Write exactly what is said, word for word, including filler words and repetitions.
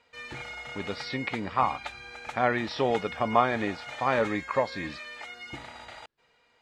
With a sinking heart, Harry saw that Hermione's fiery crosses